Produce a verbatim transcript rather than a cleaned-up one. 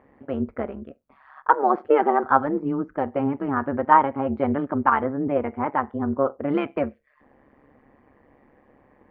Paint करेंगे। अब mostly अगर हम अवन्स यूज़ करते हैं तो यहाँ पे बता रखा है, एक जनरल कंपैरिजन दे रखा है ताकि हमको रिलेटिव